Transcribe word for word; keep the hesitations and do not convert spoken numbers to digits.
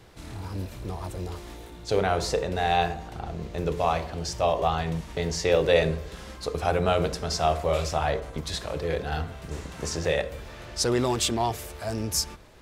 I'm not having that. So when I was sitting there um, in the bike on the start line, being sealed in, sort of had a moment to myself where I was like, you've just got to do it now. This is it. So we launched him off, and